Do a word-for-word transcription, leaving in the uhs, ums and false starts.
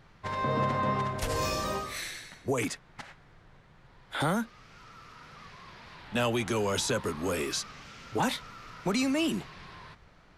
Wait. Huh? Now we go our separate ways. What? What do you mean?